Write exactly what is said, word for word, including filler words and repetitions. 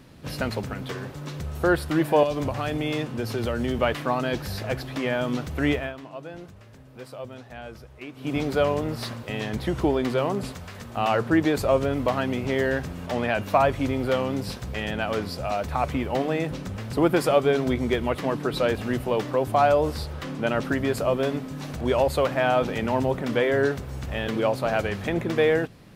stencil printer. First three-foil oven behind me. This is our new Vitronics X P M three M oven. This oven has eight heating zones and two cooling zones. Uh, our previous oven behind me here only had five heating zones, and that was uh, top heat only. So with this oven, we can get much more precise reflow profiles than our previous oven. We also have a normal conveyor, and we also have a pin conveyor.